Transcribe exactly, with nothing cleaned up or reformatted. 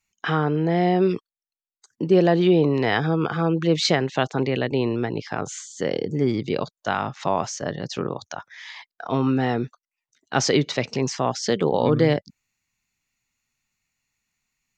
Han eh, delade ju in, han, han blev känd för att han delade in människans eh, liv i åtta faser, jag tror det var åtta, om eh, alltså utvecklingsfaser då, mm. och det